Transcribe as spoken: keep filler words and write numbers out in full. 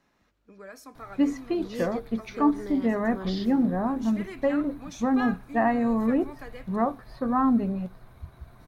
Donc voilà, sans parallèle. This feature is considerably younger than the pale granodiorite rock surrounding it.